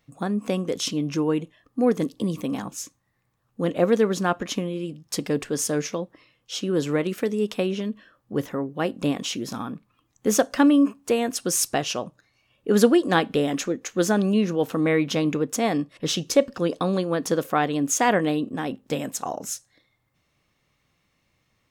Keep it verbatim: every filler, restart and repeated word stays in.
one thing that she enjoyed more than anything else. Whenever there was an opportunity to go to a social, she was ready for the occasion with her white dance shoes on. This upcoming dance was special. It was a weeknight dance, which was unusual for Mary Jane to attend, as she typically only went to the Friday and Saturday night dance halls.